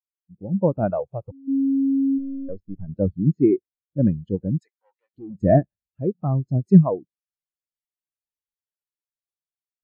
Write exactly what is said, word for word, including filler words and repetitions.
廣播大樓發動有視頻就顯示一名做緊直播嘅記者喺爆炸之後